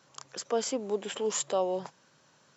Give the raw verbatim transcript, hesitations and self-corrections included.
спасибо буду слушать того